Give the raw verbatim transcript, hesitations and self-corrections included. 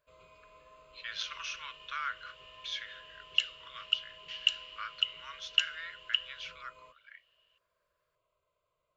He's also dark psychology at Monastery Peninsula College.